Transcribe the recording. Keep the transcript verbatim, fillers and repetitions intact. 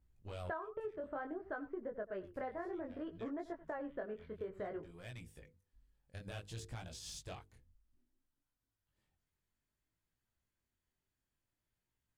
తాంగ్తే తుఫాను సంసిద్ధతపై ప్రధానమంత్రి ఉన్నత స్థాయి సమీక్ష చేశారు. And that just kind of stuck.